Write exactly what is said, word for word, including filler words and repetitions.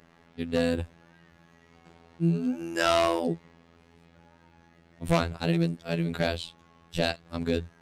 You're dead. No. I'm fine. I didn't even. I didn't even crash. Chat. I'm good.